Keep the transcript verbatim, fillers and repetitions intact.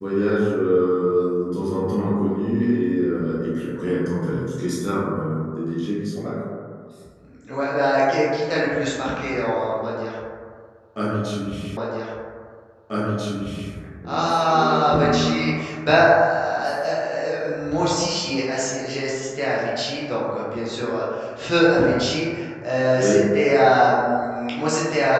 Voyage euh, dans un temps inconnu et, euh, et puis après, attends, t'as toutes les stars euh, des D J qui sont là, quoi. Ouais, bah, qui qui t'a le plus marqué, on on va dire? Avicii, On va dire. Avicii, Ah, Avicii. Bah, euh, euh, moi aussi, j'y ai, assi- j'ai assisté à Avicii, donc euh, bien sûr, euh, feu Avicii. Euh, oui, c'était à, hum, moi, c'était à